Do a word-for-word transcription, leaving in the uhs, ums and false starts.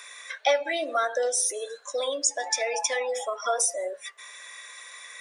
Every mother seal claims a territory for herself.